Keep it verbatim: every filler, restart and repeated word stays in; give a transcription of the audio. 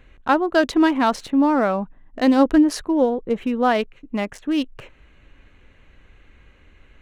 I will go to my house tomorrow and open the school, if you like, next week.